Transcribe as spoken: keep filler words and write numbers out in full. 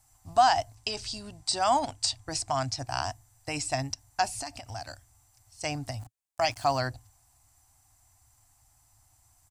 But if you don't respond to that, they send a second letter. Same thing, bright colored.